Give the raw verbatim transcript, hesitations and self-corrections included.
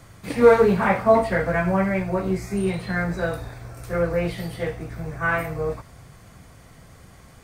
purely high culture, but I'm wondering what you see in terms of the relationship between high and low culture.